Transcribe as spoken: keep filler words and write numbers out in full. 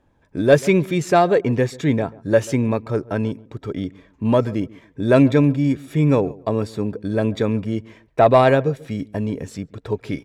ꯂꯁꯤꯡ ꯐꯤ ꯁꯥꯕ ꯏꯟꯗꯁꯇ꯭ꯔꯤꯅ ꯂꯁꯤꯡ ꯃꯈꯜ ꯑꯅꯤ ꯄꯨꯊꯣꯛꯏ ꯃꯗꯨꯗꯤ ꯂꯪꯖꯝꯒꯤ ꯐꯤꯉꯧ ꯑꯃꯁꯨꯡ ꯂꯪꯖꯝꯒꯤ ꯇꯕꯥꯔꯕ ꯐꯤ ꯑꯅꯤ ꯑꯁꯤ ꯄꯨꯊꯣꯛꯈꯤ꯫